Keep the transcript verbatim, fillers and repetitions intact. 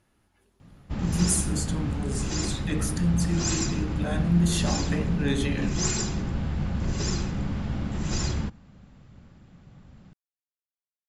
This system was used extensively in planning the Champagne region.